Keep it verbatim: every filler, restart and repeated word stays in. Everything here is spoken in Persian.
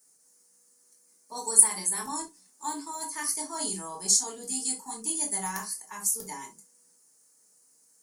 با گذر زمان آنها تخته‌هایی را به شالودهی کندهی درخت افزودند.